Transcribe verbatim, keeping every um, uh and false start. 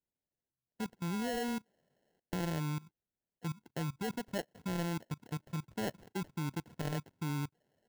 It's really um, a, a difficult kind of a complex issue because he